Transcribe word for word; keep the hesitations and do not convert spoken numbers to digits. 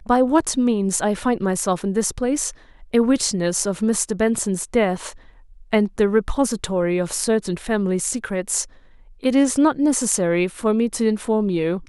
By what means I find myself in this place, a witness of Mister Benson's death, and the repository of certain family secrets, it is not necessary for me to inform you